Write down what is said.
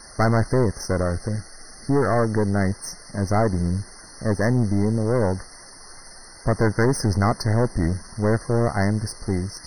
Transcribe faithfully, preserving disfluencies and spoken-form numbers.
By my faith, said Arthur, here are good knights, as I deem, as any be in the world. But their grace is not to help you, wherefore I am displeased.